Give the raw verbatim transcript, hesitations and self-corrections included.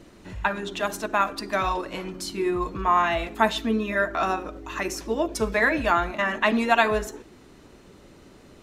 I was just about to go into my freshman year of high school, so very young, and I knew that I was